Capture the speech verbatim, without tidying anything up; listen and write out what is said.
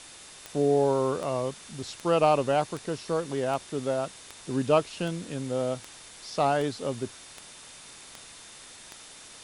for uh, the spread out of Africa shortly after that, the reduction in the size of the